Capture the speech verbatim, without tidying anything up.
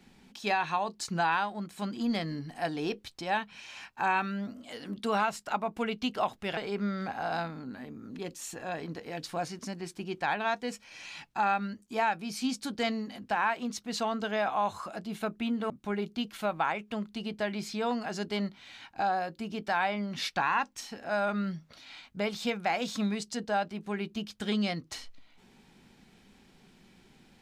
ja hautnah und von innen erlebt. Ja. Ähm, du hast aber Politik auch eben äh, jetzt äh, in der, als Vorsitzende des Digitalrates. Ähm, ja, wie siehst du denn da insbesondere auch die Verbindung Politik, Verwaltung, Digitalisierung, also den äh, digitalen Staat? Ähm, welche Weichen müsste da die Politik dringend